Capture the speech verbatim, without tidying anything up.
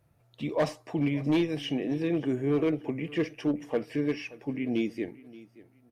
Die ostpolynesischen Inseln gehören politisch zu Französisch-Polynesien.